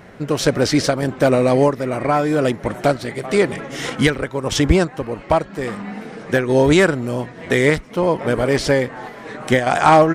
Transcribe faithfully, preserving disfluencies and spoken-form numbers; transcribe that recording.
precisamente a la labor de la radio, a la importancia que tiene y el reconocimiento por parte del gobierno de esto, me parece que habla